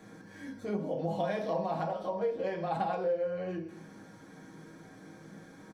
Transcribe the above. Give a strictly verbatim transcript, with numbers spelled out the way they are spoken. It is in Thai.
คือผมบอกให้เขามาแล้วเขาไม่เคยมาเลย